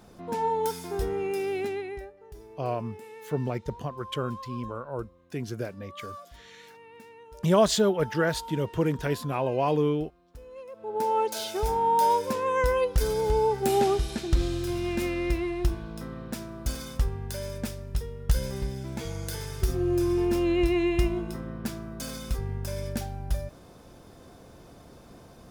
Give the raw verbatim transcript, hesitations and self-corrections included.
Um, from like the punt return team or, or things of that nature. He also addressed, you know, putting Tyson Alualu